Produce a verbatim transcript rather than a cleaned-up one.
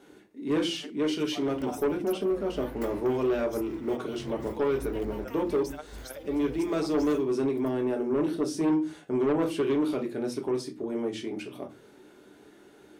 יש, יש רשימת מכולת, מה שנקרא, שאנחנו נעבור עליה, אבל לא כרשימת מכולת, אלא עם אנקדוטות. הם יודעים מה זה אומר, ובזה נגמר העניין. הם לא נכנסים, הם גם לא מאפשרים לך להיכנס לכל הסיפורים האישיים שלך.